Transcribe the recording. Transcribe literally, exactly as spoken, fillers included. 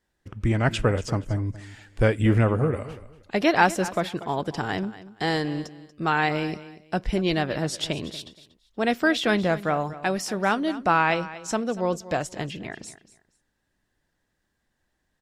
be an expert at something that you've never heard of? I get asked this question all the time, and my opinion of it has changed. When I first joined DevRel, I was surrounded by some of the world's best engineers.